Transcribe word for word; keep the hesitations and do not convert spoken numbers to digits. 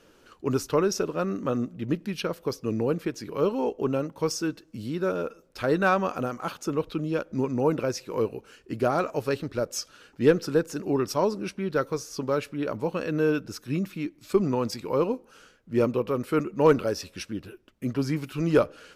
Und das Tolle ist daran, man, die Mitgliedschaft kostet nur neunundvierzig Euro und dann kostet jede Teilnahme an einem achtzehn-Loch-Turnier nur neununddreißig Euro, egal auf welchem Platz. Wir haben zuletzt in Odelshausen gespielt, da kostet zum Beispiel am Wochenende das Greenfee fünfundneunzig Euro. Wir haben dort dann für neununddreißig gespielt, inklusive Turnier.